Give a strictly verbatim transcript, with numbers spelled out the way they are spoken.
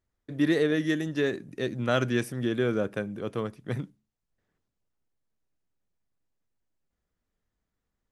Biri eve gelince e, nar diyesim geliyor zaten otomatikmen.